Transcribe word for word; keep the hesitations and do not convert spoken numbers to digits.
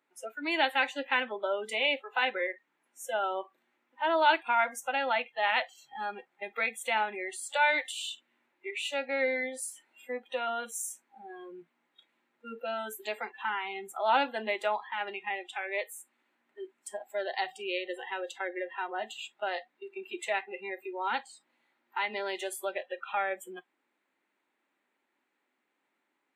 So for me, that's actually kind of a low day for fiber. So I've had a lot of carbs, but I like that. Um, it breaks down your starch, your sugars, fructose, um, glucose, the different kinds. A lot of them, they don't have any kind of targets. To, for the F D A, doesn't have a target of how much, but you can keep track of it here if you want. I mainly just look at the carbs and the